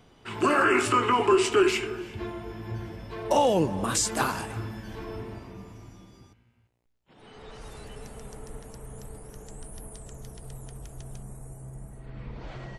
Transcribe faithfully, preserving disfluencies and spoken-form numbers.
Where is the number station? All must die.